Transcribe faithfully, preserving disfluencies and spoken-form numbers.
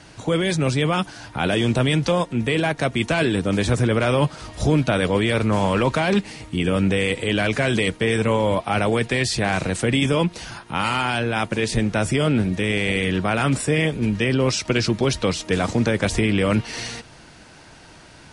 Jueves nos lleva al Ayuntamiento de la capital, donde se ha celebrado Junta de Gobierno local y donde el alcalde Pedro Aragüete se ha referido a la presentación del balance de los presupuestos de la Junta de Castilla y León